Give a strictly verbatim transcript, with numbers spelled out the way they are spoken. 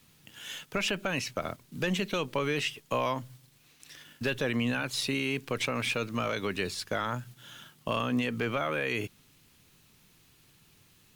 Proszę Państwa, będzie to opowieść o determinacji, począwszy od małego dziecka, o niebywałej